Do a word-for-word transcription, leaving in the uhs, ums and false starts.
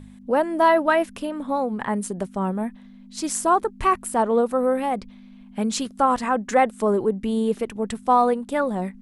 "When thy wife came home," answered the farmer, "she saw the pack saddle over her head, and she thought how dreadful it would be if it were to fall and kill her.